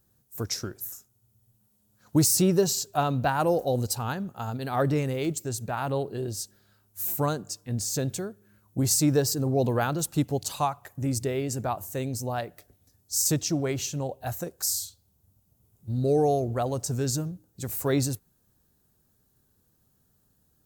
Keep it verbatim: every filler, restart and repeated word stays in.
for truth. We see this um, battle all the time. Um, in our day and age, this battle is front and center. We see this in the world around us. People talk these days about things like situational ethics, moral relativism. These are phrases